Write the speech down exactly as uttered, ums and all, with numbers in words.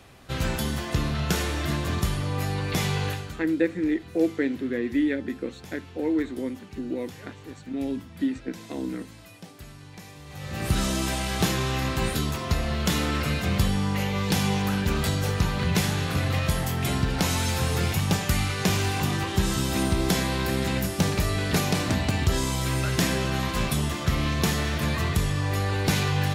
I'm definitely open to the idea because I've always wanted to work as a small business owner.